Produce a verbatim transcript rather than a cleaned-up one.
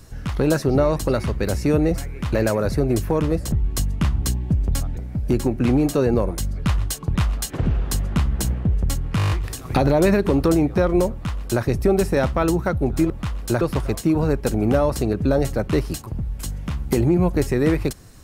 relacionados con las operaciones, la elaboración de informes y el cumplimiento de normas. A través del control interno, la gestión de SEDAPAL busca cumplir los objetivos determinados en el plan estratégico, el mismo que se debe ejecutar